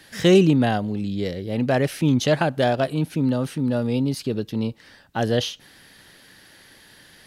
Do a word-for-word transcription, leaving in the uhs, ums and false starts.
خیلی معمولیه. یعنی برای فینچر حداقل این فیلمنامه فیلمنامه‌ای نیست که بتونی ازش